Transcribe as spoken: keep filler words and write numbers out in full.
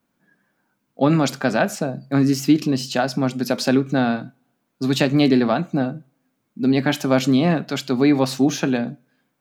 Он может казаться, и он действительно сейчас может быть абсолютно звучать нерелевантно, но мне кажется важнее то, что вы его слушали,